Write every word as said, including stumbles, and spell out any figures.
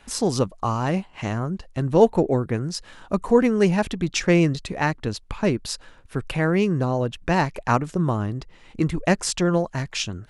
Muscles of eye, hand, and vocal organs accordingly have to be trained to act as pipes for carrying knowledge back out of the mind into external action.